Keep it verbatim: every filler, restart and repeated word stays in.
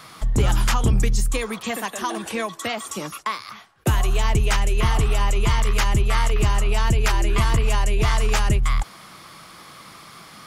There, all them bitches scary cats, I call them Carol Baskins. Ah. Body, yaddy, yaddy, yaddy, yaddy, yaddy, yaddy, yaddy, yaddy, yaddy, yaddy, yaddy, yaddy, yaddy, yaddy.